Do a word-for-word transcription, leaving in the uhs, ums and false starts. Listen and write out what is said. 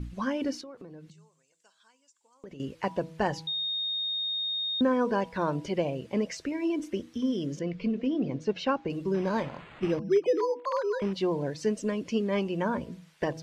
Wide assortment of jewelry of the highest quality at the best. Blue Nile dot com today and experience the ease and convenience of shopping Blue Nile, the original online jeweler since nineteen ninety-nine. That's